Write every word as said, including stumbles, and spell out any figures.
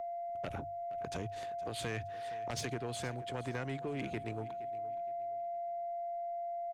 ¿cachai? Entonces hace que todo sea mucho más dinámico y que ningún